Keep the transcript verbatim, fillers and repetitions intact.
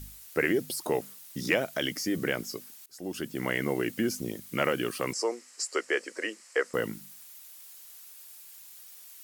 Привет, Псков! Я Алексей Брянцев. Слушайте мои новые песни на радио Шансон сто пять и три эф эм.